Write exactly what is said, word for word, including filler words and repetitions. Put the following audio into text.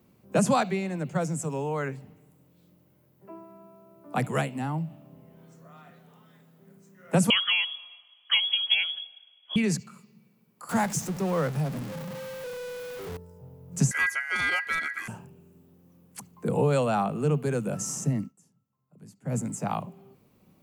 That's why being in the presence of the Lord, like right now, that's why he just cracks the door of heaven. Just the oil out, a little bit of the scent of his presence out.